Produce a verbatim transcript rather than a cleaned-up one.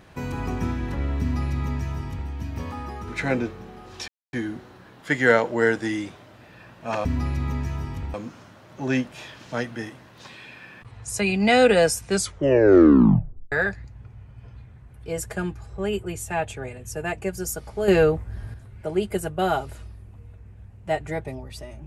We're trying to, to figure out where the uh, um, leak might be. So you notice this wire is completely saturated. So that gives us a clue the leak is above that dripping we're seeing.